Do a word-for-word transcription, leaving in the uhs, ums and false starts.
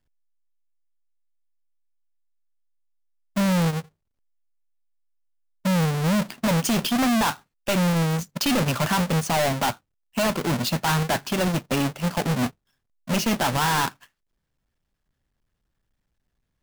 อืม อืมขนมจีบที่มันแบบเป็นที่เดี๋ยวนี้เขาทำเป็นซองแบบให้เราไปอุ่นใช่ปะแบบที่เราหยิบไปให้เขาอุ่นอะไม่ใช่แบบว่า